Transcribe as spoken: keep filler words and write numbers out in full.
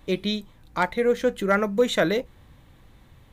এটি আঠেরোশো চুরানব্বই সালে